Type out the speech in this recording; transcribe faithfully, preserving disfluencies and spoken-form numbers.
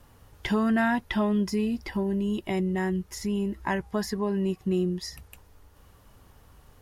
Tona, Tonzi, Toni, and Nancine are possible nicknames.